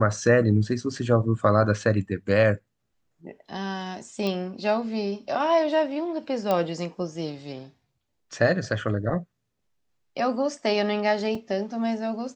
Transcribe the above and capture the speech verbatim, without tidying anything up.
uma série, não sei se você já ouviu falar da série The Bear. Ah, sim, já ouvi. Ah, eu já vi uns episódios, inclusive. Sério? Você achou legal? Eu gostei, eu não engajei tanto, mas eu gostei.